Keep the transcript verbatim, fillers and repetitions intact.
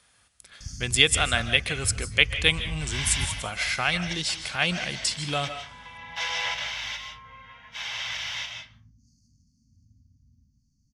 Wenn Sie jetzt an ein leckeres Gebäck denken, sind Sie wahrscheinlich kein ITler.